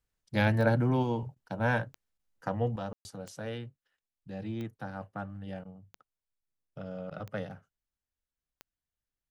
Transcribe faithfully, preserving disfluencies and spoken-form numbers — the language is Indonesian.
Jangan nyerah dulu, karena kamu baru selesai dari tahapan yang eh, apa ya?